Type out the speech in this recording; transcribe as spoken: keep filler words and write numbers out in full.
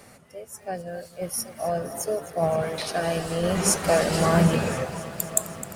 This color is also called Chinese carmine.